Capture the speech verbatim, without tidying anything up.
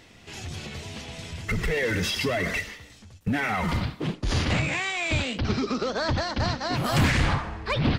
Prepare to strike. Now! Hey, hey!